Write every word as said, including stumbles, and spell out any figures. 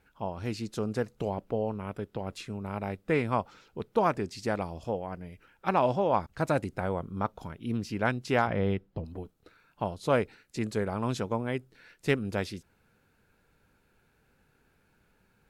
吼、哦，迄时阵这大埔拿对大枪拿内底吼，有带着一只老虎安尼。啊，老虎啊，较早伫台湾毋捌看，伊毋是咱遮的动物，吼、哦，所以真侪人拢想讲，诶、欸，这毋知是。